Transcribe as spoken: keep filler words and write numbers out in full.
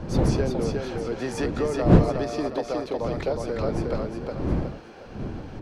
Essentiel, essentiel euh, des écoles à, à baisser les températures dans les classes.